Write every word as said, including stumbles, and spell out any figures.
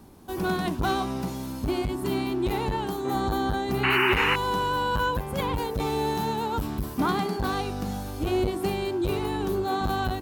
My hope is in you, Lord, in you, it's in you. My life is in you, Lord.